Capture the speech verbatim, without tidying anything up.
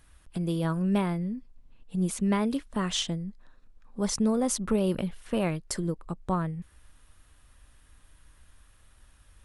And the young man, in his manly fashion, was no less brave and fair to look upon.